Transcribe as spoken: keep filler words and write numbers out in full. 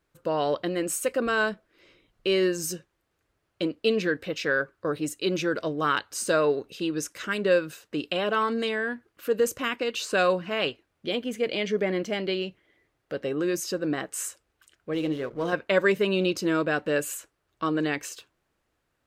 ball, and then Sikkema is an injured pitcher, or he's injured a lot, so he was kind of the add-on there for this package. So, hey, Yankees get Andrew Benintendi, but they lose to the Mets. What are you going to do? We'll have everything you need to know about this on the next